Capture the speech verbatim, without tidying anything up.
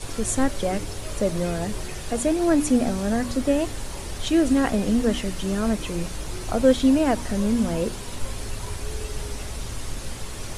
"The subject," said Nora. "Has anyone seen Eleanor today? She was not in English or geometry, although she may have come in late."